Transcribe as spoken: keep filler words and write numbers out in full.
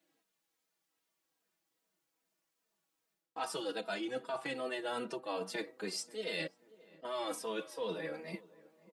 あ、そうだ。だから犬カフェの値段とかをチェックして、ああ、そう、そうだよね。